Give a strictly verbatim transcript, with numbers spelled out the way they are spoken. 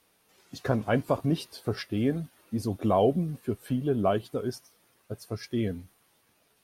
Ich kann einfach nicht verstehen, wieso Glauben für viele leichter ist als Verstehen.